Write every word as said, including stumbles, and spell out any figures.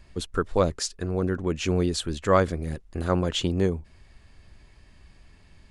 was perplexed and wondered what Julius was driving at and how much he knew.